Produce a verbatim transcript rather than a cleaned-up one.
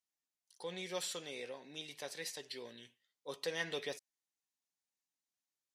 Con il rossonero milita tre stagioni, ottenendo piazzamenti